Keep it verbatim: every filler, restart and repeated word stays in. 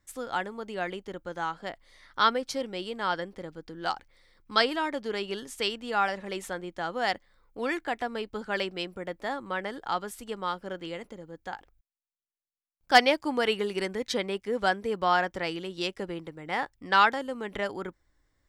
அரசு அனுமதி அளித்திருப்பதாக அமைச்சர் மெய்யநாதன் தெரிவித்துள்ளார். மயிலாடுதுறையில் செய்தியாளர்களை சந்தித்த அவர், உள்கட்டமைப்புகளை மேம்படுத்த மணல் அவசியமாகிறது என தெரிவித்தார். கன்னியாகுமரியில் இருந்து சென்னைக்கு வந்தே பாரத் ரயிலை இயக்க வேண்டும் என நாடாளுமன்ற உறுப்பினர்